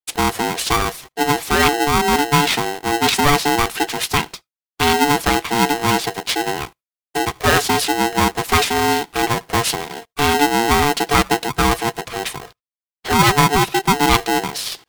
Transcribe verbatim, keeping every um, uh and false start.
Stephen himself is a fine non-motivation and expressing that future state, and with that creative ways of achieving it. In the process you will grow professionally and or personally, and in knowledge, adapt, and develop your potential. However, most people cannot do this.